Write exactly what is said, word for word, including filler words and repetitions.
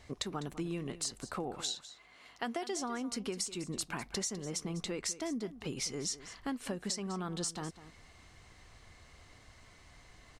to one of the units of the course. And they're designed to give students practice in listening to extended pieces and focusing on understanding.